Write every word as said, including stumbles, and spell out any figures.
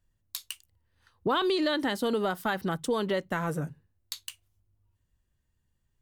one million times one over five na two hundred thousand.